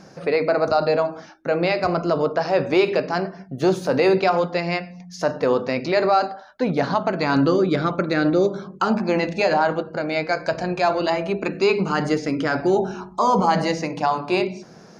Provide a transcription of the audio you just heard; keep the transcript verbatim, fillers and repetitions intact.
फिर एक बार बता दे रहा हूं, प्रमेय का मतलब होता है वे कथन जो सदैव क्या होते हैं, सत्य होते हैं। क्लियर बात। तो यहां पर ध्यान दो, यहां पर ध्यान दो, अंकगणित के आधारभूत प्रमेय का कथन क्या बोला है कि प्रत्येक भाज्य संख्या को अभाज्य संख्याओं के